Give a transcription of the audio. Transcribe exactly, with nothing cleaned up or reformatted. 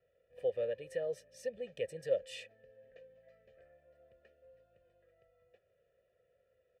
For further details, simply get in touch.